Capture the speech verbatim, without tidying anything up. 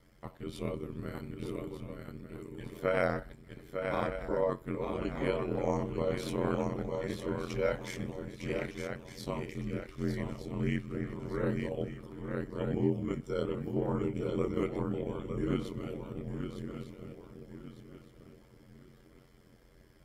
His other men do. In fact, in fact, my pro could only get along by sort of a rejection, rejection, something between a leap and a wriggle, a movement that afforded illimitable amusement.